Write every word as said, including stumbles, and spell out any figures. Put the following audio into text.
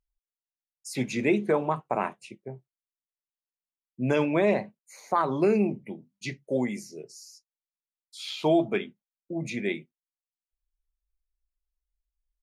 se o direito é uma prática, não é falando de coisas sobre o direito,